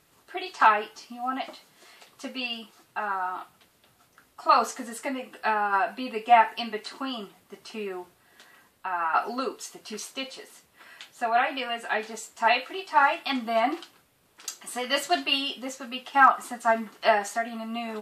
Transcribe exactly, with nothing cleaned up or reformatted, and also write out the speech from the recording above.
pretty tight. You want it to be uh, close because it's going to uh, be the gap in between the two uh, loops, the two stitches. So what I do is I just tie it pretty tight, and then so this would be this would be count since I'm uh, starting a new